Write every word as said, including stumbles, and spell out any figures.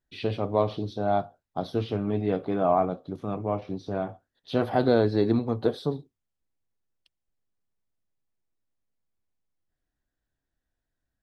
الشاشة أربعة وعشرين ساعة على السوشيال ميديا كده أو على التليفون أربعة وعشرين ساعة. شايف حاجة زي دي ممكن تحصل؟